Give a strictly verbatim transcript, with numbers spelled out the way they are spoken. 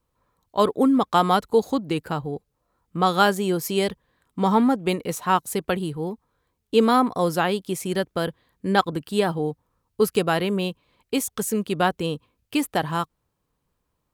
اور ان مقامات کو خود دیکھا ہو مغازی و سیر محمد بن اسحاق سے پڑھی ہو امام اوزاعی کی سیرت پر نقد کیا ہو اس کے بارے میں اس قسم کی باتیں کس طرح